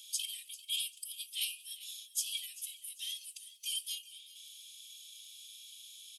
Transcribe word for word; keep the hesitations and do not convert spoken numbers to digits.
Chị làm đến đêm, có những ngày mà chị làm phải mười ba, mười bốn tiếng anh.